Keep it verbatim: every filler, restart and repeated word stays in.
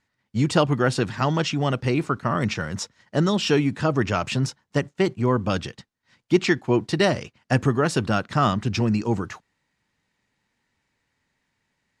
You tell Progressive how much you want to pay for car insurance, and they'll show you coverage options that fit your budget. Get your quote today at Progressive dot com to join the over